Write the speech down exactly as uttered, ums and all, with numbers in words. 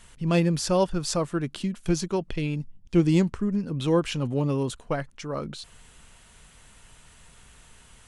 He might himself have suffered acute physical pain through the imprudent absorption of one of those quack drugs.